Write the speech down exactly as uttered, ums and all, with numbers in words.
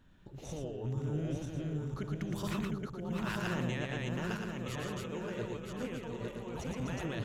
โอ้โหมึงคือคือดูเขาทำคือมาขนาดเนี้ยไอ้นั่นขนาดเนี้ยเขาต้องเห็นด้วยเขาเห็นด้วยแม่งเลย